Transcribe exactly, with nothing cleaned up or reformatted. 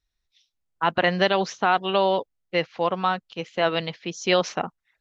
aprender a usarlo de forma que sea beneficiosa.